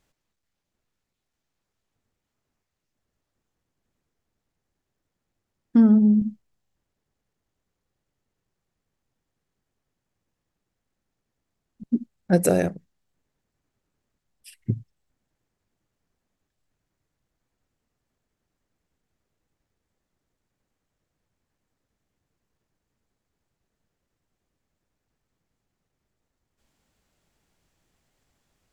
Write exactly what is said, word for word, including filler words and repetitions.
음, 맞아요.